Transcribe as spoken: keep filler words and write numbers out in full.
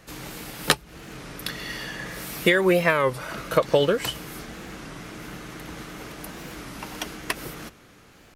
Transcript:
Here we have cup holders.